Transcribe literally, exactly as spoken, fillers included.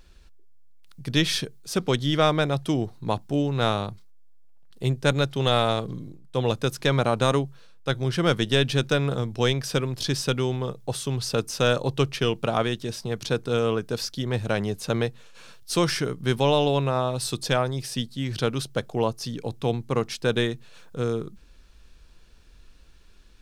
Když se podíváme na tu mapu na internetu, na tom leteckém radaru, tak můžeme vidět, že ten Boeing sedm tři sedm osm set se otočil právě těsně před litevskými hranicemi, což vyvolalo na sociálních sítích řadu spekulací o tom, proč tedy